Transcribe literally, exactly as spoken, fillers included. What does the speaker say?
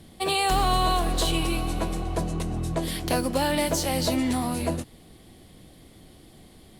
Мені очі так бавляться зі мною.